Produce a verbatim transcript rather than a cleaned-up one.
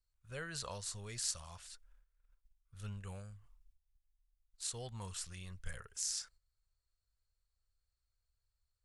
There is also a soft Vendôme, sold mostly in Paris.